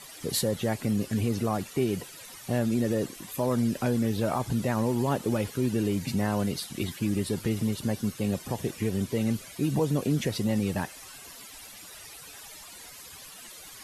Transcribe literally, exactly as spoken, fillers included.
that Sir Jack and, and his like did. Um, you know, the foreign owners are up and down all right the way through the leagues now, and it's, it's viewed as a business-making thing, a profit-driven thing, and he was not interested in any of that.